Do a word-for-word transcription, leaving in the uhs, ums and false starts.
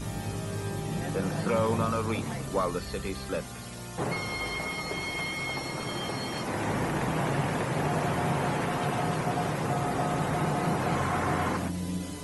then thrown on a reef while the city slept.